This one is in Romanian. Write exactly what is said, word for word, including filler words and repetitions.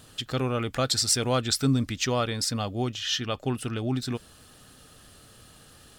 și cărora le place să se roage stând în picioare în sinagogi și la colțurile uliților.